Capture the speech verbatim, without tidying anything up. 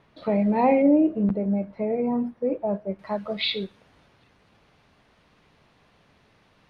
Primarily in the Mediterranean Sea as a cargo ship.